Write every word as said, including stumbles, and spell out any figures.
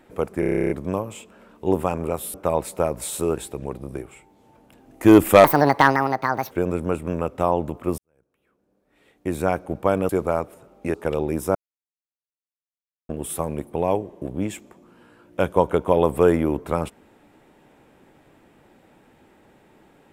A partir de nós, levarmos a tal estado de ser este amor de Deus. Que façam do Natal não o Natal das prendas, mas o Natal do presépio. E já que o Pai na sociedade ia caralizar, o São Nicolau, o Bispo, a Coca-Cola veio trans